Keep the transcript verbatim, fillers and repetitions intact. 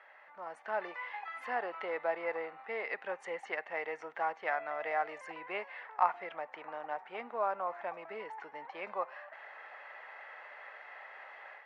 Astali سر te barierën pe procesja taj rezultati ano realizuibe afirmativno na pjengo ano hramibe studentiengo